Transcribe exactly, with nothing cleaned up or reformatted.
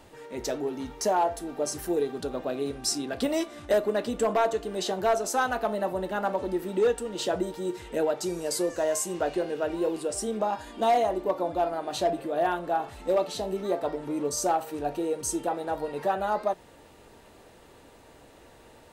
e, cha goli tatu kwa sifuri kutoka kwa K M C. Lakini e, kuna kitu ambacho kimeshangaza sana kama inavyoonekana hapa kwenye video yetu, ni shabiki e, wa timu ya soka ya Simba akiwa amevalia uzi wa Simba, na yeye alikuwa kaungana na mashabiki wa Yanga e, wakishangilia kabumbu hilo safi la K M C kama inavyoonekana hapa.